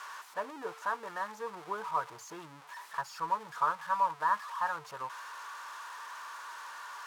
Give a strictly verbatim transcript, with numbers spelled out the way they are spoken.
ولی لطفاً به محض وقوع حادثه‌ای از شما میخوان همان وقت هر آنچه رو